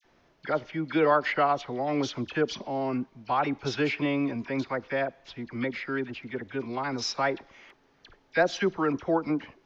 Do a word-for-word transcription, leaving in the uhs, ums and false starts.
Got a few good arc shots along with some tips on body positioning and things like that, so you can make sure that you get a good line of sight. That's super important